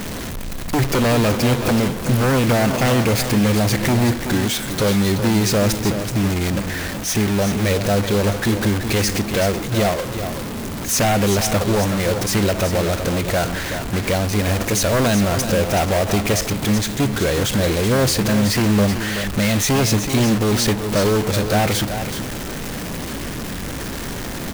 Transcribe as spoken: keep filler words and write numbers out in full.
Yhtä lailla, että jotta me voidaan aidosti, meillä on se kyvykkyys toimii viisaasti, niin silloin meillä täytyy olla kyky keskittyä ja säädellä sitä huomiota sillä tavalla, että mikä, mikä on siinä hetkessä olennaista, ja tämä vaatii keskittymiskykyä. Jos meillä ei ole sitä, niin silloin meidän sisäiset impulssit tai ulkoiset ärsyt